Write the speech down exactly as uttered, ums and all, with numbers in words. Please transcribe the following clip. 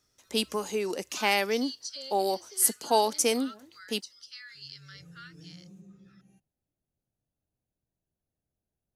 people who are caring or supporting people.